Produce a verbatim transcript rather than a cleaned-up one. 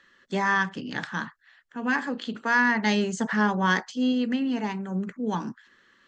ยากอย่างเงี้ยค่ะเพราะว่าเขาคิดว่าในสภาวะที่ไม่มีแรงโน้มถ่วง